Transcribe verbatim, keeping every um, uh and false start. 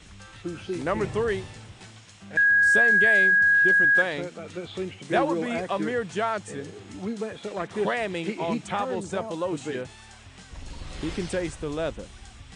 Number three, same game, different thing. That, that, that seems to be that would be accurate. Amir Johnson we like this. cramming he, on he Thabo Sefolosha. He can taste the leather.